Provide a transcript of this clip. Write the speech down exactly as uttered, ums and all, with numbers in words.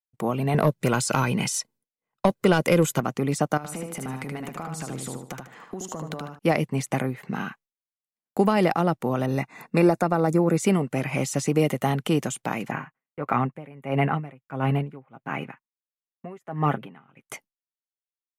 monipuolinen oppilasaines. Oppilaat edustavat yli sata seitsemänkymmentä kansallisuutta, uskontoa ja etnistä ryhmää. Kuvaile alapuolelle, millä tavalla juuri sinun perheessäsi vietetään kiitospäivää, joka on perinteinen amerikkalainen juhlapäivä. Muista marginaalit.